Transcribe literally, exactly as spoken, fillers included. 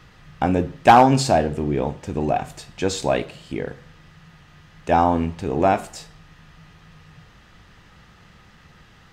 on the down side of the wheel to the left, just like here. Down to the left,